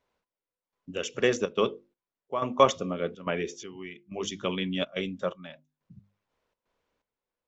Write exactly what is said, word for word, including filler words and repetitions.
Després de tot, quant costa emmagatzemar i distribuir música en línia a Internet?